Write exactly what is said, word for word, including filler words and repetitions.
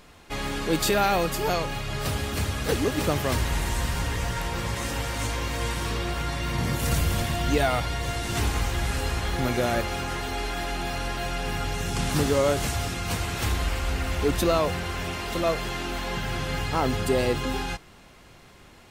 Wait, chill out, chill out. Where'd Luffy come from? Yeah. Oh my god. Oh my god. Wait, chill out. Chill out. I'm dead.